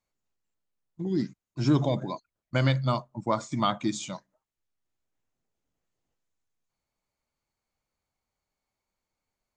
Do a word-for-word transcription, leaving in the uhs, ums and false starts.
Oui, je comprends. Mais maintenant, voici ma question.